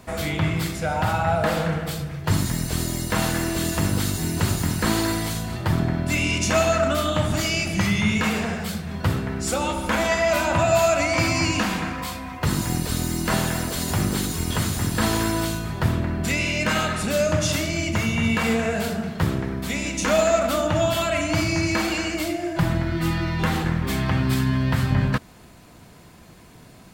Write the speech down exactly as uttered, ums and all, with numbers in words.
Di giorno vivi, soffri e lavori, di notte uccidi, di giorno muori.